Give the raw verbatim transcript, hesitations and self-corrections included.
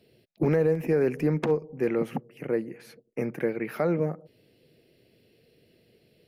Una herencia del tiempo de los virreyes, entre Grijalba